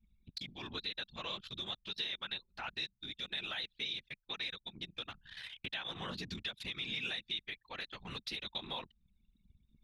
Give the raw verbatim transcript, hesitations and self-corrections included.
কি বলবো, যে এটা ধরো শুধুমাত্র যে মানে তাদের দুইজনের লাইফে এফেক্ট করে এরকম কিন্তু না, এটা আমার মনে হচ্ছে দুইটা ফ্যামিলির লাইফে ইফেক্ট করে যখন হচ্ছে এরকম